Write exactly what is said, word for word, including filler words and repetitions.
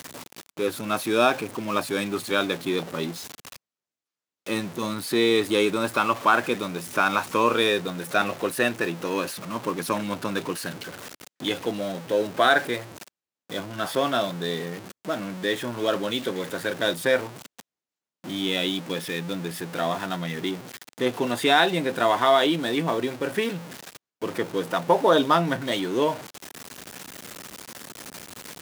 que es una ciudad que es como la ciudad industrial de aquí del país. Entonces, y ahí es donde están los parques, donde están las torres, donde están los call centers y todo eso, ¿no? Porque son un montón de call centers. Y es como todo un parque, es una zona donde, bueno, de hecho es un lugar bonito porque está cerca del cerro. Y ahí pues es donde se trabaja la mayoría. Entonces conocí a alguien que trabajaba ahí, me dijo, abrí un perfil. Porque pues tampoco el man me, me ayudó.